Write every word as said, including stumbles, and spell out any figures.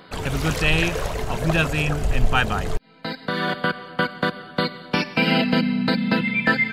Have a good day. Auf Wiedersehen and bye bye.